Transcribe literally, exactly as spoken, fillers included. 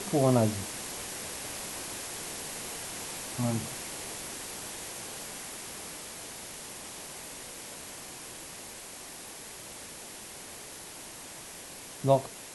pour en Asie. Voilà. Donc